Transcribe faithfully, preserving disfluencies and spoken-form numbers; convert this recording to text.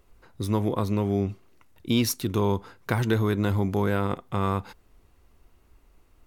znovu a znovu ísť do každého jedného boja a